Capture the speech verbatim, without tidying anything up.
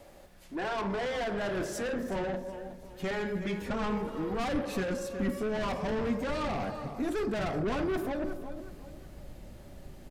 Now man that is sinful can become righteous before a holy God. Isn't that wonderful?